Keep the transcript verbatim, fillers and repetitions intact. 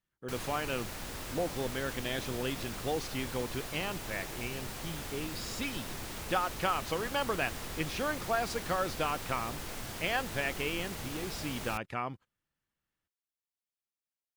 or to find a local American National agent close to you, go to A N P A C, A N P A C dot com. So remember that, insuring classic cars dot com, A N P A C, A N P A C dot com.